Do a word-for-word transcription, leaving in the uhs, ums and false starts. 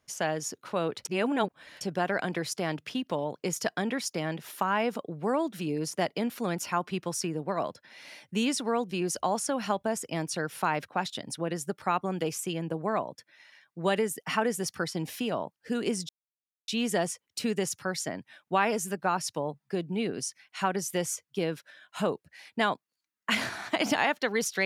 says, quote, to better understand people is to understand five worldviews that influence how people see the world. These worldviews also help us answer five questions. What is the problem they see in the world? What is, how does this person feel? Who is Jesus to this person? Why is the gospel good news? How does this give hope? Now, I have to restrain